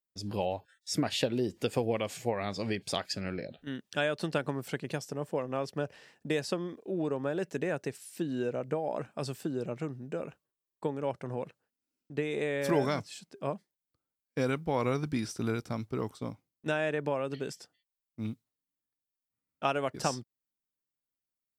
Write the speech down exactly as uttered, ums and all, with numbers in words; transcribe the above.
bra. Smasha lite för hårda för forehands och vips axeln ur led. Mm. Ja, jag tror inte han kommer försöka kasta några forehand alls. Men det som oroar mig lite, det är att det är fyra dagar. Alltså fyra runder. Gånger arton hål. Det är... Fråga. Ja. Är det bara The Beast eller är det Tamper också? Nej, det är bara The Beast. Mm. Ja, det har varit yes. Tamper.